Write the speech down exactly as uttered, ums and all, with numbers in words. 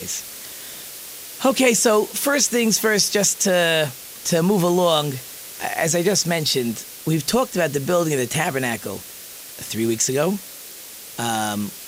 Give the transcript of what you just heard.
Okay, so first things first, just to to move along, as I just mentioned, we've talked about the building of the tabernacle three weeks ago. Um,